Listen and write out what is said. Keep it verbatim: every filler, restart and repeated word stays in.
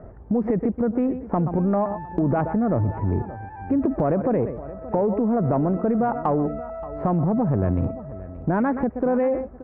मु सेतिप्रति संपूर्ण उदासीन रही किंतु परे परे कौतूहल दमन करबा आउ संभव हेलानी। नाना क्षेत्र रे